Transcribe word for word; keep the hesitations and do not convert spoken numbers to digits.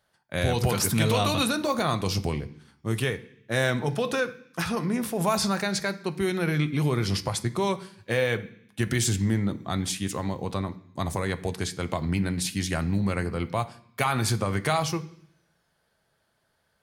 ε, podcast, podcast στην και Ελλάδα. Και τότε δεν το έκαναν τόσο πολύ. Okay. Ε, οπότε μην φοβάσαι να κάνεις κάτι το οποίο είναι λίγο ριζοσπαστικό. Ε, και επίσης μην ανησυχείς όταν αναφορά για podcast κτλ. Μην ανησυχείς για νούμερα κτλ. Κάνεσαι τα δικά σου.